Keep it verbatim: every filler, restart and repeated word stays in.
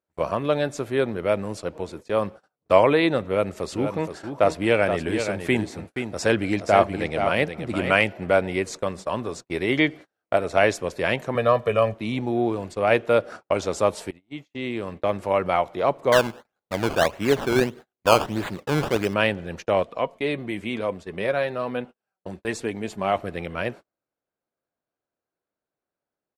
Verhandlungen zu führen. Wir werden unsere Position darlegen und wir werden versuchen, wir werden versuchen dass wir eine, dass Lösung, wir eine finden. finden. Dasselbe gilt Dasselbe auch mit den Gemeinden. Die Gemeinden. Gemeinden werden jetzt ganz anders geregelt. Das heißt, was die Einkommen anbelangt, die I M U und so weiter, als Ersatz für die I G I und dann vor allem auch die Abgaben. Man muss auch hier sehen, das müssen unsere Gemeinden dem Staat abgeben. Wie viel haben sie Mehreinnahmen? Und deswegen müssen wir auch mit den Gemeinden